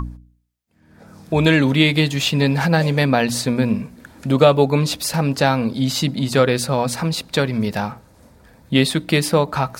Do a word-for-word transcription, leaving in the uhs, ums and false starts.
오늘 우리에게 주시는 하나님의 말씀은 누가복음 십삼 장 이십이 절에서 삼십 절입니다. 예수께서 각